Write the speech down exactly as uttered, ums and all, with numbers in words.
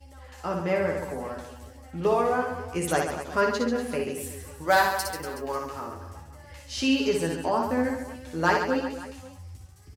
AmeriCorps. Laura is like a punch in the face, wrapped in a warm hug. She is an author, lightweight,